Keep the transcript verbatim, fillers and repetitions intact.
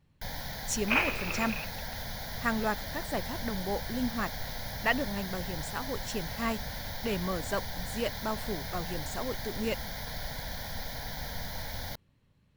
chiếm một phần trăm. Hàng loạt các giải pháp đồng bộ, linh hoạt đã được ngành bảo hiểm xã hội triển khai để mở rộng diện bao phủ bảo hiểm xã hội tự nguyện.